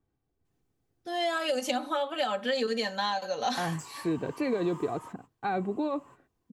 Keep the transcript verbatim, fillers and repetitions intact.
对呀，有钱花不了，这有点那个了。哎，是的，这个就比较惨。哎，不过